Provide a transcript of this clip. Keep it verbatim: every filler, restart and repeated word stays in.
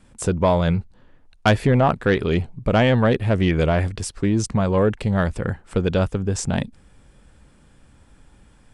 said Balin. I fear not greatly, but I am right heavy that I have displeased my lord King Arthur for the death of this knight.